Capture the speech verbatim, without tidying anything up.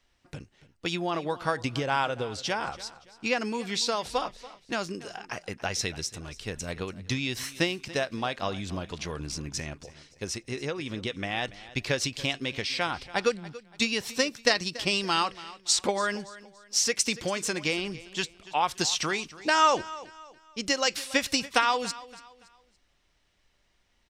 But you want to work hard to get out of those jobs. You got to move yourself up. You know, I, I say this to my kids. I go, do you think that Mike, I'll use Michael Jordan as an example, because he'll even get mad because he can't make a shot. I go, do you think that he came out scoring sixty points in a game just off the street? No. He did like fifty thousand.